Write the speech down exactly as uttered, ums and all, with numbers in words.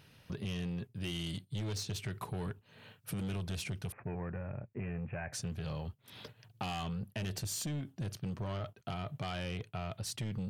in the U S District Court for the Middle District of Florida in Jacksonville. Um, and it's a suit that's been brought uh, by uh, a student